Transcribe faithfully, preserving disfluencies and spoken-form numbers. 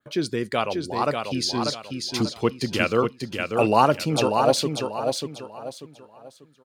They've got a lot of pieces to put together. A lot of teams are also